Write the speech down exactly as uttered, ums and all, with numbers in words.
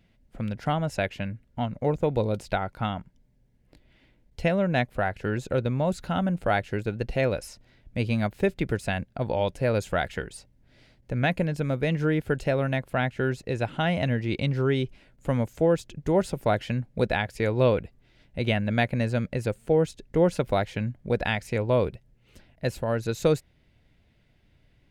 from the trauma section on orthobullets dot com. Talar neck fractures are the most common fractures of the talus, making up fifty percent of all talus fractures. The mechanism of injury for talar neck fractures is a high-energy injury from a forced dorsiflexion with axial load. Again, the mechanism is a forced dorsiflexion with axial load. As far as association,